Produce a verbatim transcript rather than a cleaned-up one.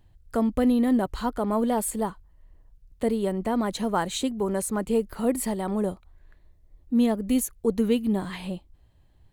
कंपनीनं नफा कमावला असला तरी यंदा माझ्या वार्षिक बोनसमध्ये घट झाल्यामुळं मी अगदीच उद्विग्न आहे.